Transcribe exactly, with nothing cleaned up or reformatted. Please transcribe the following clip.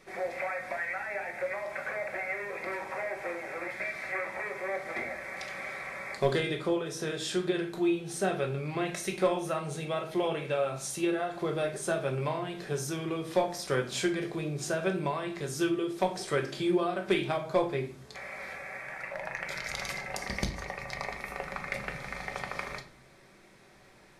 Okay, the call is uh, Sugar Queen seven, Mexico, Zanzibar, Florida, Sierra, Quebec seven, Mike, Zulu, Foxtrot, Sugar Queen seven, Mike, Zulu, Foxtrot, Q R P, how copy?